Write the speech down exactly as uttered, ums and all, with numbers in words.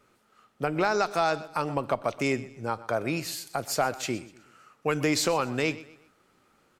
Naglalakad ang magkapatid na Charis at Sachi when they saw a naked